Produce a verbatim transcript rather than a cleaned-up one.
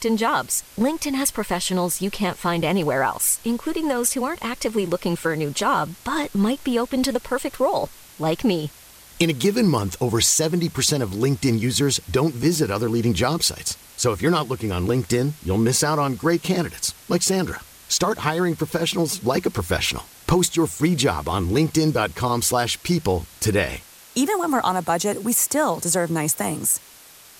LinkedIn Jobs. LinkedIn has professionals you can't find anywhere else, including those who aren't actively looking for a new job, but might be open to the perfect role, like me. In a given month, over seventy percent of LinkedIn users don't visit other leading job sites. So if you're not looking on LinkedIn, you'll miss out on great candidates, like Sandra. Start hiring professionals like a professional. Post your free job on linkedin dot com slash people today. Even when we're on a budget, we still deserve nice things.